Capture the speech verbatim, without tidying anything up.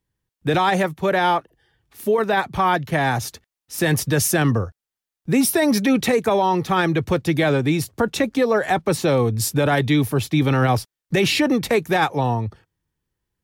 that I have put out for that podcast since December. These things do take a long time to put together. These particular episodes that I do for Stephen or Else, they shouldn't take that long.